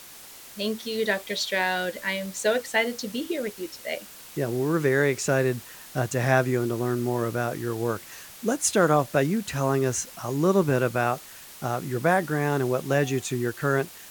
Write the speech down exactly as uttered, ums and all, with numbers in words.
Thank you, Doctor Stroud. I am so excited to be here with you today. Yeah, well, we're very excited uh, to have you and to learn more about your work. Let's start off by you telling us a little bit about uh, your background and what led you to your current